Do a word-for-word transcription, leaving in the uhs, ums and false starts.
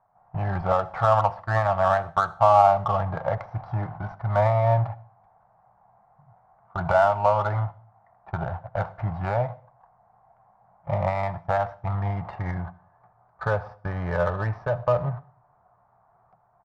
Here's our terminal screen on the Raspberry Pi. I'm going to execute this command for downloading to the F P G A, and it's asking me to press the uh, reset button.